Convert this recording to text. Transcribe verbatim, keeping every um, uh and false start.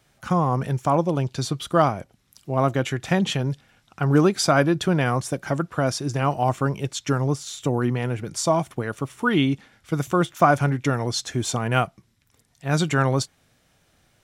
com and follow the link to subscribe. While I've got your attention, I'm really excited to announce that Covered Press is now offering its journalist story management software for free for the first five hundred journalists who sign up. As a journalist,